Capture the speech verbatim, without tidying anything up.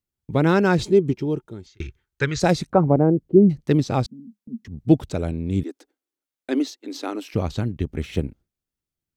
ونان آسہِ نہٕ بِچور کٲنسے، تٔمِس آسہِ کانہہ ونان کینہہ تٔمِس آسان بُکھ ژلان نیٖرِتھ، أمِس اِنسانس چھُ آسان ڈِپریشن۔